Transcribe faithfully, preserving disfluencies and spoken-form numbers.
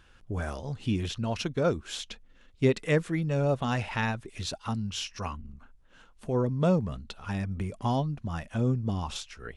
Well, he is not a ghost, yet every nerve I have is unstrung. For a moment I am beyond my own mastery.